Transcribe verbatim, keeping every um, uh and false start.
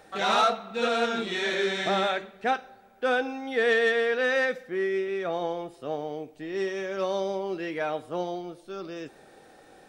Quatre-deniers. À quatre-deniers, les filles en sont-ils, les garçons sur les...